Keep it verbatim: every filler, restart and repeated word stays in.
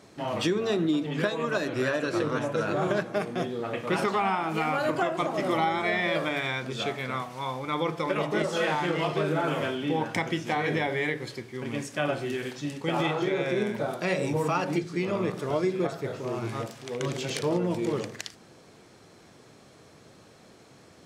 じゅうねんにいっかいぐらい出会えらっしゃいました。Questo qua è una, proprio particolare, beh, dice che no, una volta ogni dieci anni può capitare di avere queste piume. Quindi, eh, eh, infatti qui non le trovi queste qua, non ci sono così.